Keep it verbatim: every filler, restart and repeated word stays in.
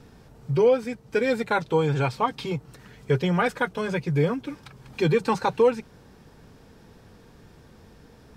doze, treze cartões já só aqui. Eu tenho mais cartões aqui dentro, que eu devo ter uns quatorze.